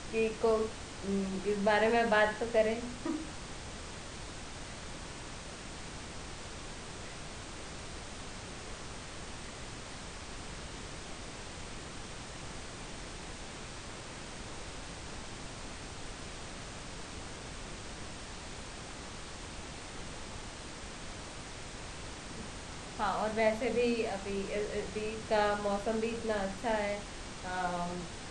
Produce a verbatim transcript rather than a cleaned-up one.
कि को इस बारे में बात तो करें। हाँ, और वैसे भी अभी अभी का मौसम भी इतना अच्छा है।